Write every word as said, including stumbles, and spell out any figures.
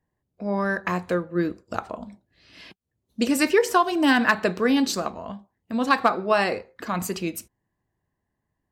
or at the root level? Because if you're solving them at the branch level, and we'll talk about what constitutes